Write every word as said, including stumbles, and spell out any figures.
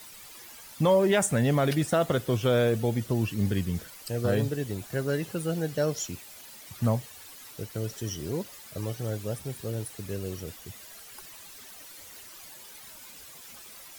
No jasné, nemali by sa, pretože bol by to už inbreeding. Treba Hej. inbreeding. Treba rýchlo zohnať ďalších. No. Preto ešte žijú a môžeme mať vlastné slovenské biele užovky.